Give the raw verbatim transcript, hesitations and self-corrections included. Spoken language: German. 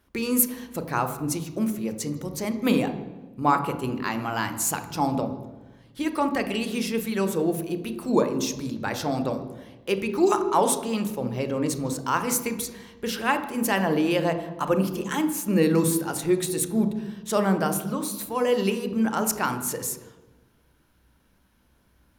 Beans verkauften sich um vierzehn Prozent mehr. Marketing einmal eins, sagt Chandon. Hier kommt der griechische Philosoph Epikur ins Spiel bei Chandon. Epikur, ausgehend vom Hedonismus Aristipps, beschreibt in seiner Lehre aber nicht die einzelne Lust als höchstes Gut, sondern das lustvolle Leben als Ganzes.